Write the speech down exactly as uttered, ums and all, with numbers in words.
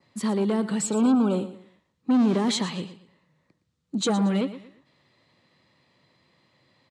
झालेल्या घसरणीमुळे मी निराश आहे, ज्यामुळे